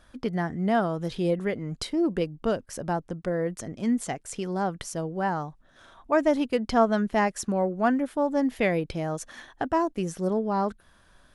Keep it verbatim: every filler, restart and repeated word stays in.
He did not know that he had written two big books about the birds and insects he loved so well, or that he could tell them facts more wonderful than fairy tales about these little wild creatures.